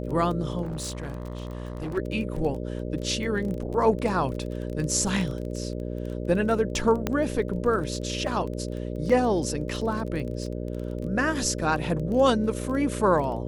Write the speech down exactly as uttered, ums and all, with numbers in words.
were on the home stretch. They were equal. The cheering broke out, then silence. Then another terrific burst, shouts, yells, and clappings. Mascot had won the free-for-all.